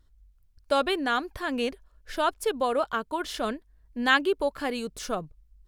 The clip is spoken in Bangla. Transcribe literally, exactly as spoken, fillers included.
তবে নামথাংয়ের সবচেয়ে বড় আকর্ষণ নাগি পোখারি উৎসব।